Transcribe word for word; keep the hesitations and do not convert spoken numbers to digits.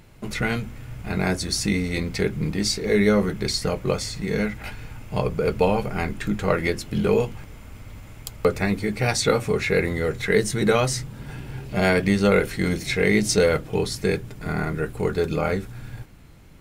trend, and as you see, entered in this area with the stop loss here above and two targets below. So thank you, Kasra, for sharing your trades with us. Uh, these are a few trades uh, posted and recorded live.